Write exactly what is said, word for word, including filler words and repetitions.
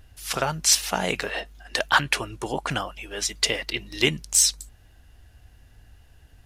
Franz Feigl an der Anton-Bruckner-Universität in Linz.